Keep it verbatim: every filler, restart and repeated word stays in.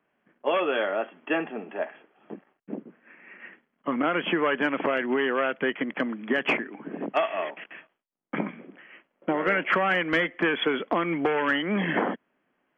Hello there. That's Denton, Texas. Well, now that you've identified where you're at, they can come get you. Uh-oh. Now, we're going to try and make this as unboring